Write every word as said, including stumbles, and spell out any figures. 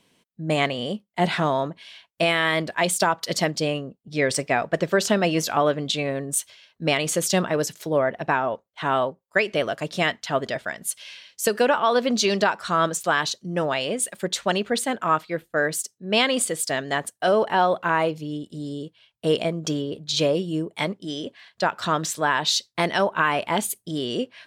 Manny at home. And I stopped attempting years ago. But the first time I used Olive and June's Manny system, I was floored about how great they look. I can't tell the difference. So go to oliveandjune.com slash noise for twenty percent off your first Manny system. That's O L I V E A N D J U N E dot com slash N O I S E